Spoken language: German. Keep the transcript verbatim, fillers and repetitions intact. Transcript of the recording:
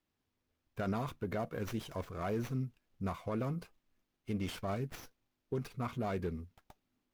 Danach begab er sich auf Reisen nach Holland, in die Schweiz und nach Leiden.